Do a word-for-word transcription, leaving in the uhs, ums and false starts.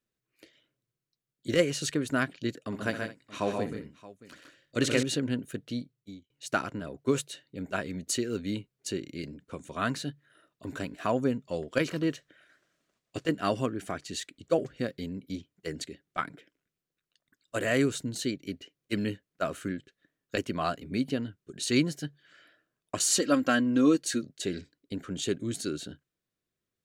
I dag så skal vi snakke lidt omkring havvind. Og det skal vi simpelthen, fordi i starten af august, jamen der inviterede vi til en konference omkring havvind og realkredit, og den afholdt vi faktisk i går herinde i Danske Bank. Og det er jo sådan set et emne, der har fyldt rigtig meget i medierne på det seneste, og selvom der er noget tid til en potentiel udstedelse,